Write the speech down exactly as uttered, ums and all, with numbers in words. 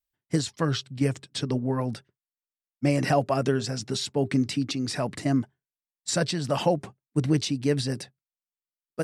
his first gift to the world. May it help others as the spoken teachings helped him. Such is the hope with which he gives it.